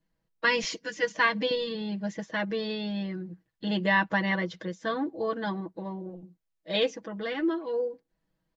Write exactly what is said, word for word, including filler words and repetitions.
Mas você sabe, você sabe ligar a panela de pressão ou não? Ou é esse o problema? Ou